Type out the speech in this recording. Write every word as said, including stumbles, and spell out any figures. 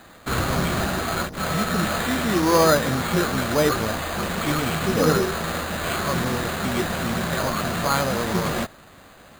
You can see the aurora in certain wavelengths. You can see it on the, the, the violet aurora.